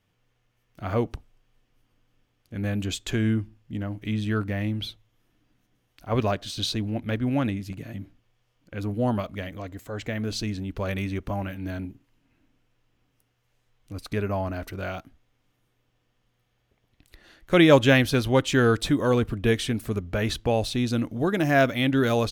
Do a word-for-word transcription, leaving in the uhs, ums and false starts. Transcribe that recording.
I hope. And then just two, you know, easier games. I would like to just see one, maybe one easy game as a warm-up game. Like your first game of the season, you play an easy opponent, and then let's get it on after that. Cody L. James says, what's your too early prediction for the baseball season? We're going to have Andrew Ellis